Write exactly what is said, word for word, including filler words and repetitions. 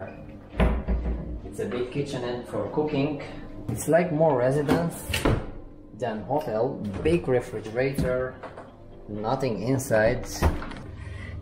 It's a big kitchenette for cooking. It's like more residence than hotel. Big refrigerator, nothing inside.